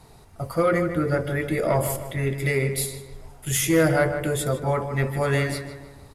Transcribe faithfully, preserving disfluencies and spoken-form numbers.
According to the Treaty of Tilsit, Prussia had to support Napoleon's